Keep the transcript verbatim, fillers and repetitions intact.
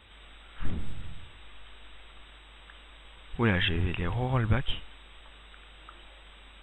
Oula, j'ai les rollbacks.